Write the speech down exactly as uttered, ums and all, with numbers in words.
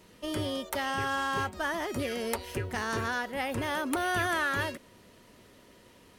காப்பது காரணமாக